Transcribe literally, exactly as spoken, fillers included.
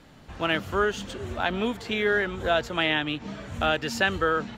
When I first, I moved here in, uh, to Miami, uh, December